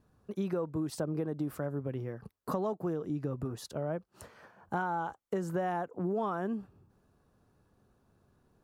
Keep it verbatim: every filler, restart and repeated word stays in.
ego boost I'm going to do for everybody here. Colloquial ego boost, all right? Uh, is that, one,